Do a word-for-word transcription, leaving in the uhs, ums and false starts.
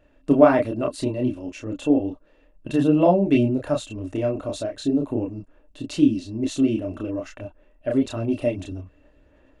The wag had not seen any vulture at all, but it had long been the custom of the young Cossacks in the cordon to tease and mislead Uncle Eroshka every time he came to them.